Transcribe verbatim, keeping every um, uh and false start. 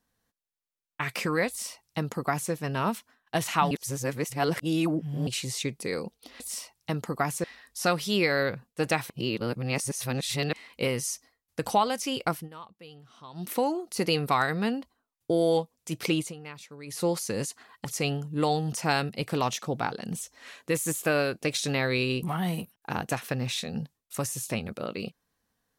accurate and progressive enough as how she should do. And progressive. So here, the definition is the quality of not being harmful to the environment or depleting natural resources, affecting long-term ecological balance. This is the dictionary right. uh, definition for sustainability.